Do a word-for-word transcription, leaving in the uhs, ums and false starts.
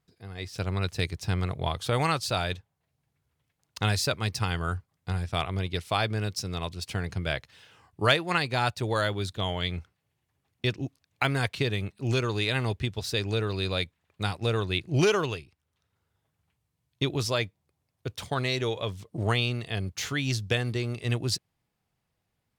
and I said, I'm going to take a ten-minute walk. So I went outside, and I set my timer, and I thought, I'm going to get five minutes, and then I'll just turn and come back. Right when I got to where I was going, it I'm not kidding, literally, and I know people say literally, like, not literally, literally, it was like a tornado of rain and trees bending, and it was